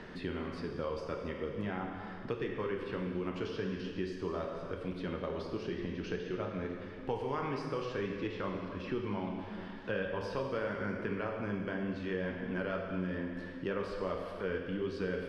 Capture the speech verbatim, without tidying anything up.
do ostatniego dnia. Do tej pory w ciągu, na przestrzeni trzydziestu lat funkcjonowało stu sześćdziesięciu sześciu radnych. Powołamy sto sześćdziesiątą siódmą osobę. Tym radnym będzie radny Jarosław Józef